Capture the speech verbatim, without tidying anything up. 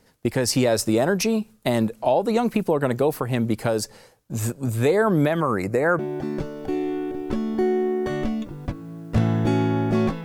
because he has the energy, and all the young people are going to go for him because th- their memory, their